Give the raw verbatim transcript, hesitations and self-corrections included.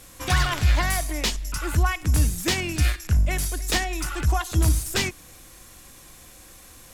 Got a habit, it's like a disease. It pertains to crushing them seeds.